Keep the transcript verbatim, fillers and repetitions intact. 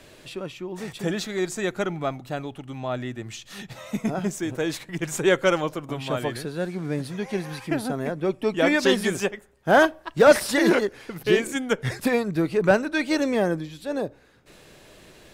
Aşı aşı olduğu için. Talişka gelirse yakarım ben bu kendi oturduğum mahalleyi demiş. Talişka gelirse yakarım oturduğum Şafak mahalleyi. Şafak Sezer gibi benzin dökeriz biz ikimiz sana ya. Dök dök ya benzin. He? Yaz şey. Benzin dök. Ben de dökerim yani, düşünsene.